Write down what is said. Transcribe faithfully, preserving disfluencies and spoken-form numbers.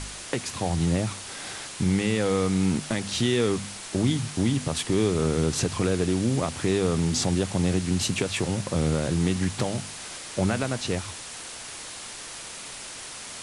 extraordinaire. Mais euh, inquiet, euh, oui, oui, parce que euh, cette relève, elle est où? Après, euh, sans dire qu'on hérite d'une situation, euh, elle met du temps. On a de la matière.